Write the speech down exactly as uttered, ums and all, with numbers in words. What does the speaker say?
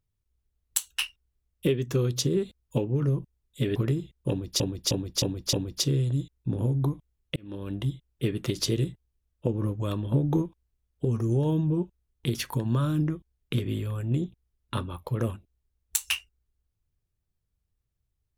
ebitookye, oburo, ebihuri, omuceeri, muhogo, emondi, ebitekere, oburo bwa muhogo, oruwombo, ekikomando, ebiyoni, amakoroni.